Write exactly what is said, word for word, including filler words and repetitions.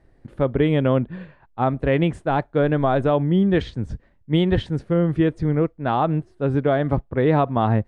verbringen. Und am Trainingstag gönnen wir also auch mindestens, mindestens fünfundvierzig Minuten abends, dass ich da einfach Prähab mache.